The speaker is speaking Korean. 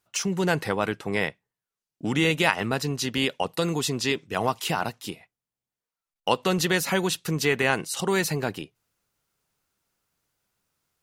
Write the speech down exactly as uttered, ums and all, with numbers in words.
충분한 대화를 통해 우리에게 알맞은 집이 어떤 곳인지 명확히 알았기에 어떤 집에 살고 싶은지에 대한 서로의 생각이